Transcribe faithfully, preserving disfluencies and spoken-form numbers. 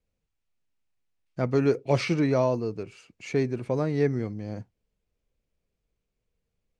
Ya böyle aşırı yağlıdır, şeydir falan yemiyorum ya.